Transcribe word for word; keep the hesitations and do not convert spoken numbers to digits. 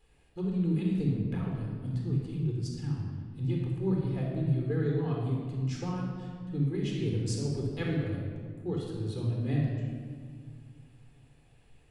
Nobody knew anything about him until he came to this town, and yet before he had been here very long, he had contrived to ingratiate himself with everybody, of course to his own advantage.